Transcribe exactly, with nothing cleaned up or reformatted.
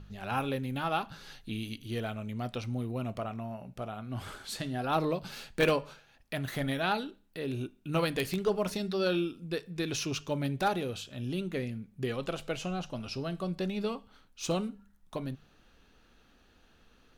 señalarle ni nada, y, y el anonimato es muy bueno para no, para no señalarlo, pero en general el noventa y cinco por ciento del, de, de sus comentarios en LinkedIn de otras personas cuando suben contenido son comentarios